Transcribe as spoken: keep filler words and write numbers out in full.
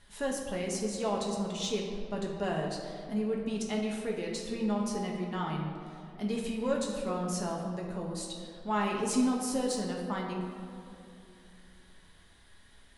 First place, his yacht is not a ship, but a bird, and he would beat any frigate three knots in every nine. And if he were to throw himself on the coast, why, is he not certain of finding